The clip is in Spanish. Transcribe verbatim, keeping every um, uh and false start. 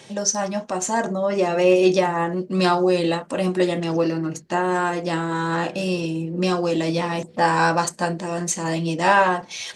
Los años pasar, ¿no? Ya ve, ya mi abuela, por ejemplo, ya mi abuelo no está, ya eh, mi abuela ya está bastante avanzada en edad.